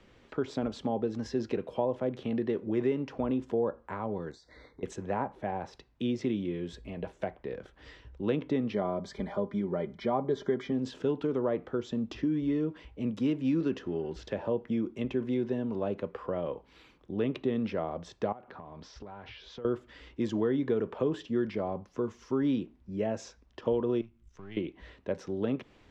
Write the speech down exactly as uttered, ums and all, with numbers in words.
percent of small businesses get a qualified candidate within twenty-four hours. It's that fast, easy to use, and effective. LinkedIn Jobs can help you write job descriptions, filter the right person to you, and give you the tools to help you interview them like a pro. LinkedInjobs.com slash surf is where you go to post your job for free. Yes, totally free. That's link.